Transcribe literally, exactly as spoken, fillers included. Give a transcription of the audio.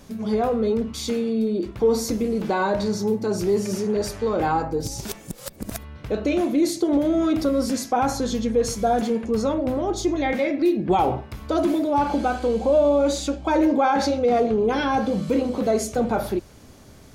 realmente possibilidades muitas vezes inexploradas. Eu tenho visto muito nos espaços de diversidade e inclusão um monte de mulher negra igual. Todo mundo lá com batom roxo, com a linguagem meio alinhado, brinco da estampa africana.